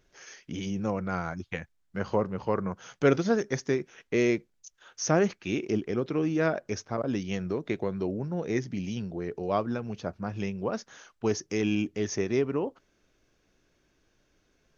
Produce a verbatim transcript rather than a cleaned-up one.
Y no, nada, dije, mejor, mejor no. Pero entonces, este, eh, ¿sabes qué? El, el otro día estaba leyendo que cuando uno es bilingüe o habla muchas más lenguas, pues el, el cerebro